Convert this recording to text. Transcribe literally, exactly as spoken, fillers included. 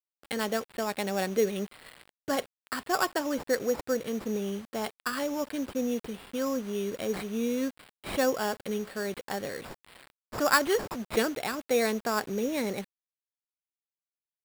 and I don't feel like I know what I'm doing. But I felt like the Holy Spirit whispered into me that I will continue to heal you as you show up and encourage others. So I just jumped out there and thought, man, if